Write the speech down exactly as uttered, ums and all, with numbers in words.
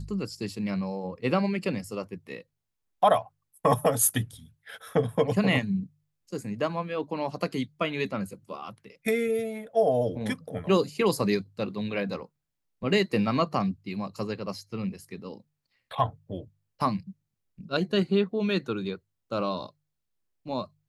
人たちと一緒にあの枝豆去年育てて、あら、素敵。去年、そうですね、枝豆をこの畑いっぱいに植えたんですよ、バーって。へえ、ああ、結構な。広広さで言ったらどんぐらいだろう。まあ、れいてんななタンっていうまあ数え方してるんですけど、タン。タン。だいたい平方メートルで言ったら、まあ、